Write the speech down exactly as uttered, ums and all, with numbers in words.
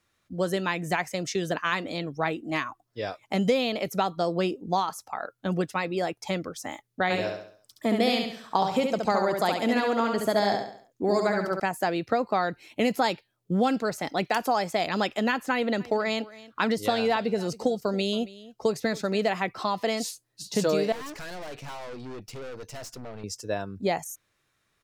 was in my exact same shoes that I'm in right now. Yeah. And then it's about the weight loss part, and which might be like ten percent, right? Yeah. And, and then, then I'll, I'll hit, hit the part where it's like, like, and then I went on to set a world record for Fast Savvy Pro card, and it's like one percent. Like, that's all I say. I'm like, and that's not even important. I'm just yeah. telling you that because it was cool for me, cool experience for me that I had confidence to so do that. It's kind of like how you would tailor the testimonies to them. Yes.